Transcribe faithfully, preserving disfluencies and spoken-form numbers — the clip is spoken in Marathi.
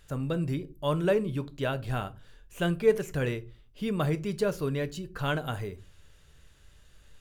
संबंधी ऑनलाईन युक्त्या घ्या संकेतस्थळे ही माहितीच्या सोन्याची खाण आहे.